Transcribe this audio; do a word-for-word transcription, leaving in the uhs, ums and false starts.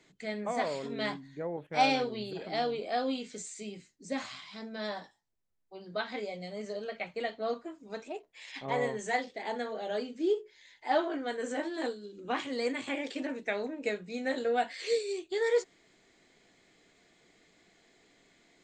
كان اه زحمة الجو فعلا قوي زحمة. قوي قوي في الصيف، زحمة. والبحر يعني انا عايزه اقول لك، احكي لك موقف مضحك. انا اه نزلت انا وقرايبي، اول ما نزلنا البحر لقينا حاجه كده بتعوم جنبينا، اللي هو يا نهار